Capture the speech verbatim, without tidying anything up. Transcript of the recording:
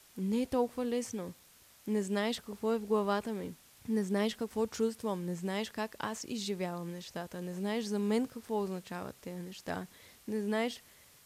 Не е толкова лесно. Не знаеш какво е в главата ми. Не знаеш какво чувствам. Не знаеш как аз изживявам нещата. Не знаеш за мен какво означават тези неща. Не знаеш